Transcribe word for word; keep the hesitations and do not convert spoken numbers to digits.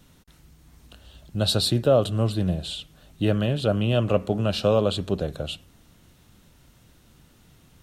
Necessita els meus diners, i a més a mi em repugna això de les hipoteques.